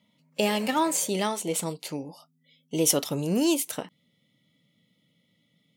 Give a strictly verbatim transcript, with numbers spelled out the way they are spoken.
et un grand silence les entoure. Les autres ministres